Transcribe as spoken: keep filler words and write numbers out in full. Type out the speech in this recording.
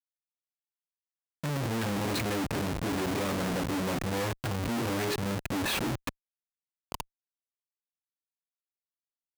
Years later, with the drama that we want more, and we are raising a few street.